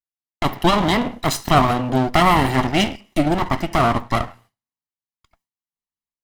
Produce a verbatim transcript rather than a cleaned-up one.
Actualment es troba envoltada de jardí i d'una petita horta.